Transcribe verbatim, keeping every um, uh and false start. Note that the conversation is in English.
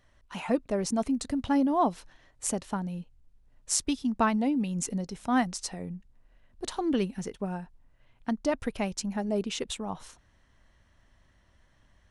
"I hope there is nothing to complain of," said Fanny, speaking by no means in a defiant tone, but humbly as it were, and deprecating her ladyship's wrath.